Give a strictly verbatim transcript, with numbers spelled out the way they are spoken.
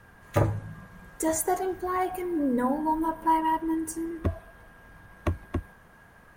Does that imply I can no longer play badminton?